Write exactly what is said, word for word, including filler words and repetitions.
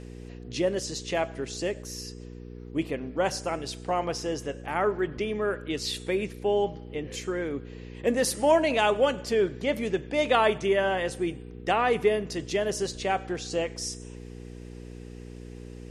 Genesis chapter six, we can rest on his promises that our Redeemer is faithful and true. And this morning I want to give you the big idea as we dive into Genesis chapter six.